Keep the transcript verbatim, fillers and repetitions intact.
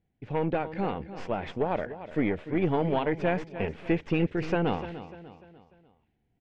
home dot com slash water for your free home water test and fifteen percent off.